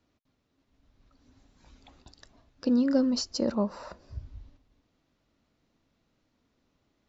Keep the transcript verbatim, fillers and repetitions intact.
книга мастеров